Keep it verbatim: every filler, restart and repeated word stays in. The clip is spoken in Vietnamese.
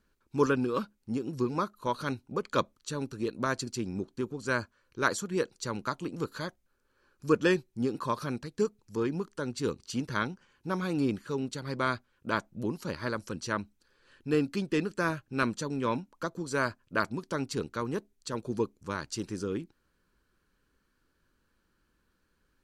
Một lần nữa, những vướng mắc khó khăn, bất cập trong thực hiện ba chương trình mục tiêu quốc gia lại xuất hiện trong các lĩnh vực khác. Vượt lên những khó khăn thách thức với mức tăng trưởng chín tháng năm hai nghìn không trăm hai mươi ba đạt bốn phẩy hai mươi lăm phần trăm. Nền kinh tế nước ta nằm trong nhóm các quốc gia đạt mức tăng trưởng cao nhất trong khu vực và trên thế giới.